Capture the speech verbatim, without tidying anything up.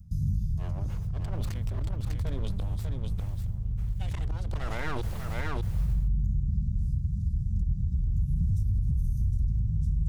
I thought it was Kid Cudi. Kid Cudi was Dolphin. Kid Cudi was Dolphin. Let's put our air. Put our air.